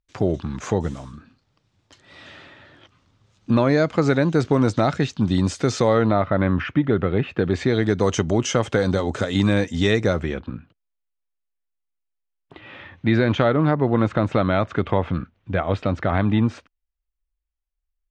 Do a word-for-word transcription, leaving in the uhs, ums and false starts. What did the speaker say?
Proben vorgenommen. Neuer Präsident des Bundesnachrichtendienstes soll nach einem Spiegelbericht der bisherige deutsche Botschafter in der Ukraine Jäger werden. Diese Entscheidung habe Bundeskanzler Merz getroffen. Der Auslandsgeheimdienst